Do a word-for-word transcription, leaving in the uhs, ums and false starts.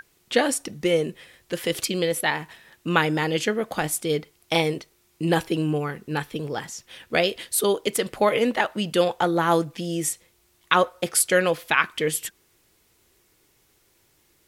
just been the fifteen minutes that my manager requested and nothing more, nothing less, right? So it's important that we don't allow these out external factors to